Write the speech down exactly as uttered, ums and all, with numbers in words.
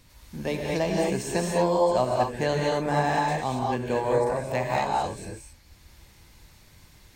They placed the symbols of the pilgrimage on the doors of their houses.